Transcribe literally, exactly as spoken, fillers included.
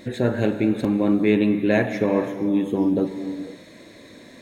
Pets are helping someone wearing black shorts who is on the